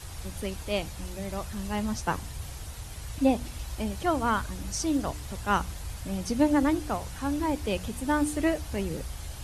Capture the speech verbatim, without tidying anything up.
についていろいろ考えました。で、えー、今日はあの進路とか、えー、自分が何かを考えて決断するという